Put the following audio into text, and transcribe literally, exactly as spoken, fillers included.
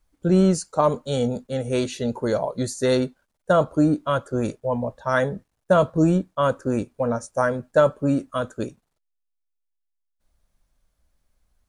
please come in in Haitian Creole. You say, t'en prie, entrez. One more time. T'en prie, entrez. One last time. T'en prie, entrez.